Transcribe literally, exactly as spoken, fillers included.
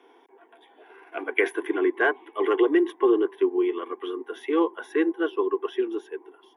Amb aquesta finalitat, els reglaments poden atribuir la representació a centres o agrupacions de centres.